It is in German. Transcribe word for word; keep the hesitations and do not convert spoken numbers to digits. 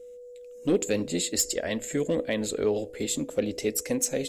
Notwendig ist die Einführung eines europäischen Qualitätskennzeichens